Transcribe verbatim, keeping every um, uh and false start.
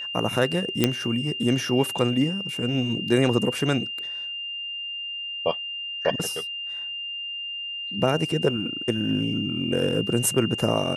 على حاجة يمشوا ليها، يمشوا وفقا ليها عشان الدنيا ما تضربش منك. صح. صح كده. بس بعد كده البرنسبل بتاع